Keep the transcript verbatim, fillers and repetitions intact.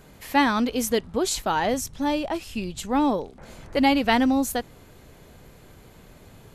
Found is that bushfires play a huge role. The native animals that